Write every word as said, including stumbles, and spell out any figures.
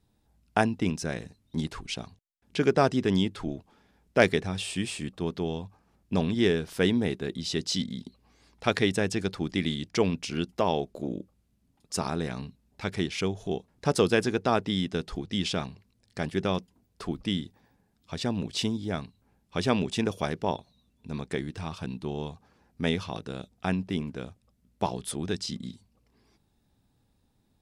安定在泥土上。这个大地的泥土带给他许许多多农业肥美的一些记忆，他可以在这个土地里种植稻谷杂粮，他可以收获。他走在这个大地的土地上，感觉到土地好像母亲一样，好像母亲的怀抱，那么给予他很多美好的、安定的、饱足的记忆。